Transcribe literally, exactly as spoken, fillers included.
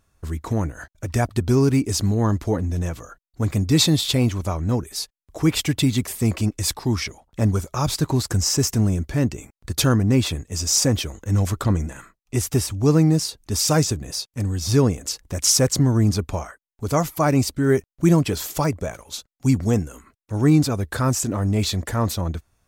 every corner, adaptability is more important than ever. When conditions change without notice, quick strategic thinking is crucial. And with obstacles consistently impending, determination is essential in overcoming them. It's this willingness, decisiveness, and resilience that sets Marines apart. With our fighting spirit, we don't just fight battles, we win them. Marines are the constant our nation counts on to